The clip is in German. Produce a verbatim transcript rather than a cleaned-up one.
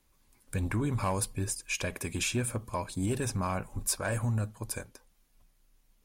Wenn du im Haus bist, steigt der Geschirrverbrauch jedes Mal um zweihundert Prozent.